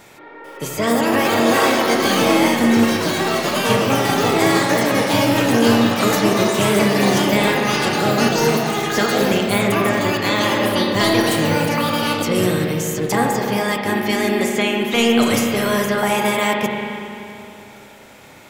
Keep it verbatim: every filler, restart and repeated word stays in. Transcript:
We celebrate life at the avenue. Can't remember now until the end. Once we begin to understand the bullshit. So in the end doesn't matter about your feelings. To be honest, sometimes I feel like I'm feeling the same thing. I wish there was a way that I could